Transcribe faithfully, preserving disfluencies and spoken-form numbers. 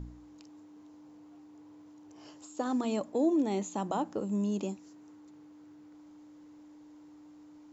самая умная собака в мире